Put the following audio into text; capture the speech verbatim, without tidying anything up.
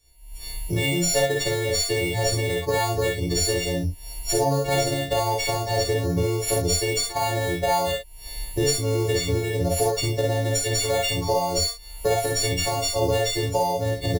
These Sagittarius have made a groundbreaking decision. Former President Donald Trump has been removed from the state's primary ballot. This move is rooted in the fourteenth Amendment Insurrection Clause, referencing Trump's alleged involvement in